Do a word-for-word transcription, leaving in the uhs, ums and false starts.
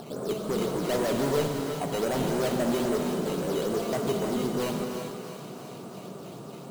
este resultado ayude a poder ampliar también el, el, el espacio político